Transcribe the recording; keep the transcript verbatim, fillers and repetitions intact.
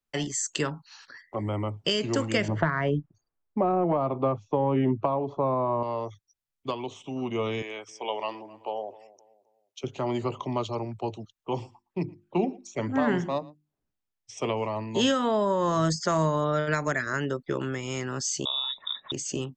rischio. Vabbè, ma E più o tu che meno. fai? Ma guarda, sto in pausa dallo studio e sto lavorando un po'. Cerchiamo di far combaciare un po' tutto. Tu sei in Mm. pausa? Stai lavorando? Io sto lavorando più o meno, sì, sì.